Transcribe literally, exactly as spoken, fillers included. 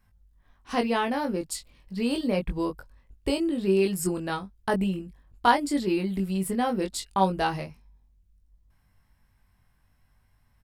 ਹਰਿਆਣਾ ਵਿੱਚ rail network ਤਿੰਨ rail ਜ਼ੋਨਾਂ ਅਧੀਨ ਪੰਜ ਰੇਲ ਡਿਵੀਜ਼ਨਾਂ ਵਿੱਚ ਆਉਂਦਾ ਹੈ।